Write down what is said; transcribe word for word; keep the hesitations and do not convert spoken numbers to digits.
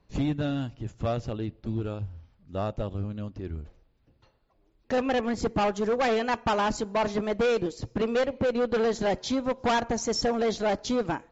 Fina, que faça a leitura da ata da reunião anterior. Câmara Municipal de Uruguaiana, Palácio Borges de Medeiros, primeiro período legislativo, quarta sessão legislativa.